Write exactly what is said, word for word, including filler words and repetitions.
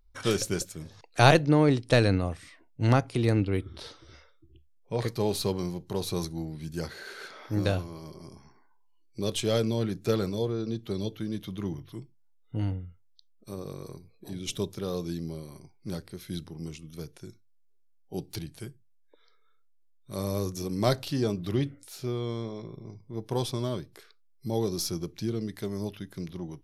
Естествено. А едно или Теленор? Mac или Android? Ох, как... това е особен въпрос, аз го видях. Да. А, значи А едно или Теленор е нито едното и нито другото. Mm. А, и защо трябва да има някакъв избор между двете от трите? А, за Mac и Android а, въпрос на навик. Мога да се адаптирам и към едното и към другото.